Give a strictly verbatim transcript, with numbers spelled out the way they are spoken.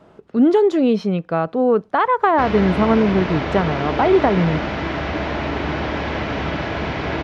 운전 중이시니까 또 따라가야 되는 상황들도 있잖아요. 빨리 달리는